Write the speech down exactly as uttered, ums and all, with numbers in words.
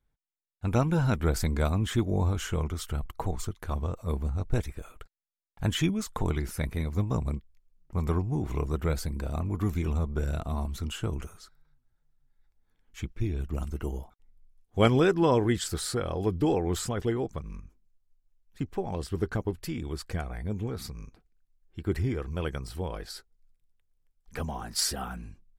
and under her dressing gown she wore her shoulder-strapped corset cover over her petticoat, and she was coyly thinking of the moment when the removal of the dressing gown would reveal her bare arms and shoulders. She peered round the door. When Laidlaw reached the cell, the door was slightly open. He paused with the cup of tea he was carrying and listened. He could hear Milligan's voice. "Come on, son.